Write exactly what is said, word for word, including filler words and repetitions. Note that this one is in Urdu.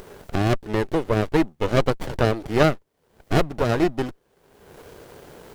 آپ نے تو واقعی بہت اچھا کام کیا. اب گاڑی بالکل